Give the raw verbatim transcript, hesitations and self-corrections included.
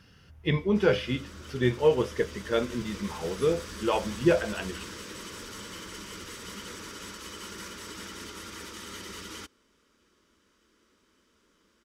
Im Unterschied zu den Euroskeptikern in diesem Hause glauben wir an eine